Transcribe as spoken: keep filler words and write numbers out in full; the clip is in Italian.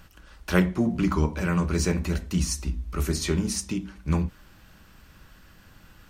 Tra il pubblico erano presenti artisti, professionisti, non